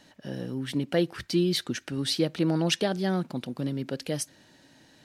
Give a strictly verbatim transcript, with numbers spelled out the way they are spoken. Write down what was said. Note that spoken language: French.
euh, où je n'ai pas écouté ce que je peux aussi appeler mon ange gardien quand on connaît mes podcasts.